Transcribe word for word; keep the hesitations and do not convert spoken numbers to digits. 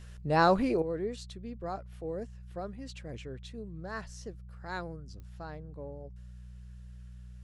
Now he orders to be brought forth from his treasure two massive crowns of fine gold.